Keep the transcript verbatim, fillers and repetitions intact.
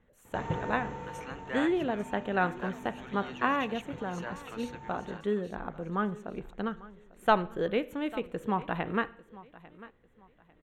Säkra Larms. Vi gillade Säkra Larms koncept med att äga sitt larm och slippa de dyra abonnemangsavgifterna. Samtidigt som vi fick det smarta hemmet.